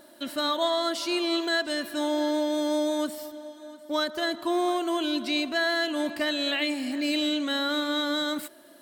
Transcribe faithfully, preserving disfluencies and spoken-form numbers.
الفراش المبثوث وتكون الجبال كالعهن المنفوش